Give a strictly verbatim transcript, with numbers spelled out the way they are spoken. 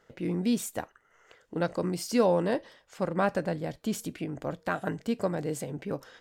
più in vista. Una commissione formata dagli artisti più importanti, come ad esempio